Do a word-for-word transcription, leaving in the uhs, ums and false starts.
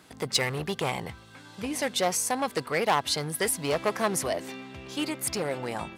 Let the journey begin. These are just some of the great options this vehicle comes with: heated steering wheel,